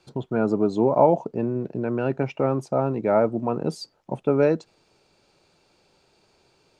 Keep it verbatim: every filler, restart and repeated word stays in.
muss man ja sowieso auch in, in Amerika Steuern zahlen, egal wo man ist auf der Welt.